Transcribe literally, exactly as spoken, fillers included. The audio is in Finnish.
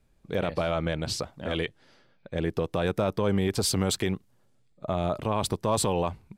eräpäivään mennessä. Eli, eli tota, ja tämä toimii itse asiassa myöskin ää, rahastotasolla.